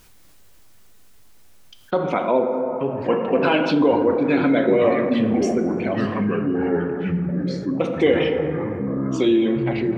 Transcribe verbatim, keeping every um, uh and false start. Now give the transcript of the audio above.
它不反哦，我我当然听过，我之前还买过你们公司的股票。对，所以还是